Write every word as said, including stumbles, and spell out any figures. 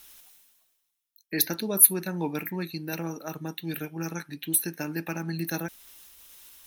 Estatu batzuetan gobernuek indar armatu irregularrak dituzte talde paramilitarrak baino.